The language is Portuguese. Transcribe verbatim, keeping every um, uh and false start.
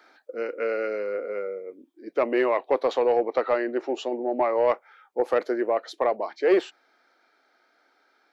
é, é, e também a cotação do arroba está caindo em função de uma maior oferta de vacas para abate. É isso.